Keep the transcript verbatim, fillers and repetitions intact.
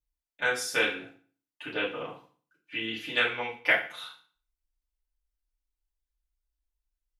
Un seul, tout d'abord, puis finalement quatre.